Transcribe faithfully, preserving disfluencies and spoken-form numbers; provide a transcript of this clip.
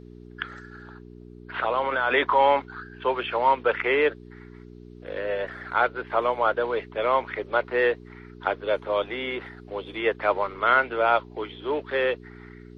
سلام علیکم، صبح شما بخیر. عرض سلام و ادب و احترام خدمت حضرت عالی مجری توانمند و خوش‌ذوق